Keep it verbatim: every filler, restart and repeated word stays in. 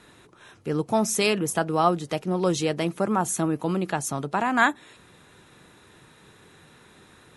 pelo Conselho Estadual de Tecnologia da Informação e Comunicação do Paraná,